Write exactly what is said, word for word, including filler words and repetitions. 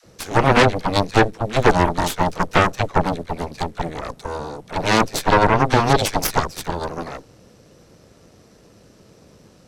Secondo me l'utilizzo pubblico dovrebbe essere trattato come l'utilizzo privato. Privati si lavorano bene, licenziati si lavorano bene.